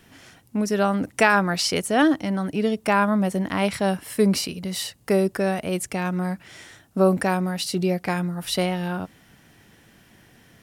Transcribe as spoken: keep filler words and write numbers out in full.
moeten dan kamers zitten. En dan iedere kamer met een eigen functie. Dus keuken, eetkamer, woonkamer, studeerkamer of serre.